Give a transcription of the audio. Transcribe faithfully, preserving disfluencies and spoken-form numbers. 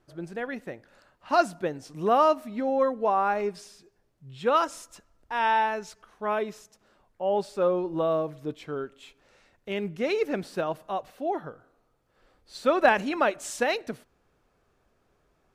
husbands and everything. Husbands, love your wives just as Christ also loved the church and gave himself up for her, so that he might sanctify